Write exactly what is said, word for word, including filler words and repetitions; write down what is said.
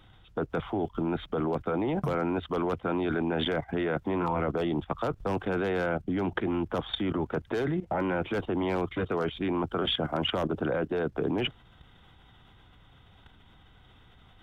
تفوق النسبة الوطنية، والنسبة الوطنية للنجاح هي اثنين وأربعين فقط. دونك هذا يمكن تفصيله كالتالي: عندنا ثلاثمائة وثلاثة وعشرين مترشح عن شعبة الآداب نجم،